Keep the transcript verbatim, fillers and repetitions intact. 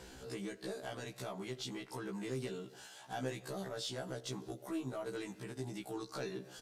எட்ட அமெரிக்கா முயற்சி மேற்கொள்ளும் நிலையில் அமெரிக்கா, ரஷ்யா மற்றும் உக்ரைன் நாடுகளின் பிரதிநிதி குழுக்கள்